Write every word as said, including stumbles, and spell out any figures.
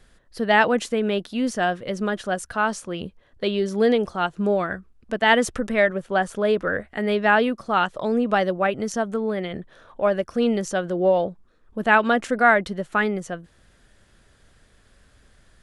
So that which they make use of is much less costly. They use linen cloth more, but that is prepared with less labor, and they value cloth only by the whiteness of the linen or the cleanness of the wool, without much regard to the fineness of